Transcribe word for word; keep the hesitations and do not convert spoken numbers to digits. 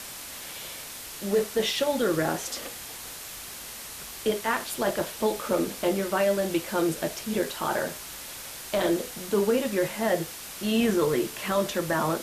With the shoulder rest, it acts like a fulcrum and your violin becomes a teeter-totter. And the weight of your head easily counterbalances